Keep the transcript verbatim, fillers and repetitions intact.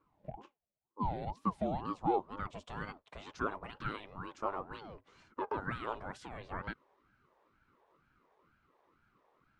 Yeah, the feeling is real. You're not just doing it because you're trying to win a game, or you're trying to win a round or a series or a match.